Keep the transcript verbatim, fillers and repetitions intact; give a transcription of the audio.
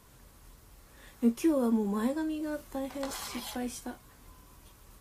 今日はもう前髪が大変失敗した。